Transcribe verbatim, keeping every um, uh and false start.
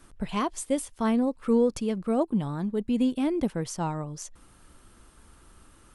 Perhaps this final cruelty of Grognon would be the end of her sorrows.